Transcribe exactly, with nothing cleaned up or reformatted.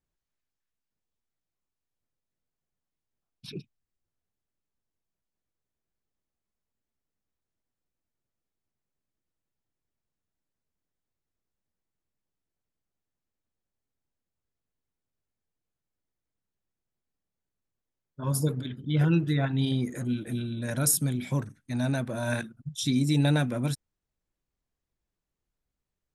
قصدك بالفري هاند يعني ال- الرسم الحر، ان انا ابقى مش ايدي ان انا ابقى برسم.